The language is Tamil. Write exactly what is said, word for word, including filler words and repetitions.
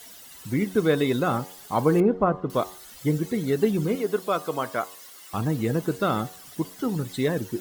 வீட்டு வேலையெல்லாம் அவளே பார்த்துப்பா, என்கிட்ட எதையுமே எதிர்பார்க்க மாட்டா. ஆனா எனக்கு தான் குற்ற உணர்ச்சியா இருக்கு.